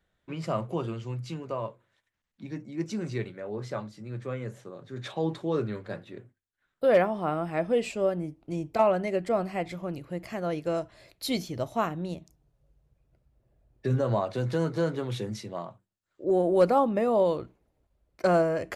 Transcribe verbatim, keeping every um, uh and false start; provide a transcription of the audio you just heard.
冥想的过程中进入到一个一个境界里面，我想不起那个专业词了，就是超脱的那种感觉。对，然后好像还会说你你到了那个状态之后，你会看到一个具体的画面。真的吗？真真的真的这么神奇吗？我我倒没有呃